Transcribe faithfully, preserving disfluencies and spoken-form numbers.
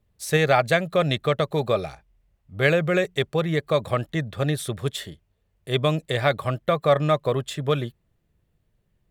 ସେ ରାଜାଙ୍କ ନିକଟକୁ ଗଲା, ବେଳେବେଳେ ଏପରି ଏକ ଘଂଟିଧ୍ୱନି ଶୁଭୁଛି ଏବଂ ଏହା ଘଂଟକର୍ଣ୍ଣ କରୁଛି ବୋଲି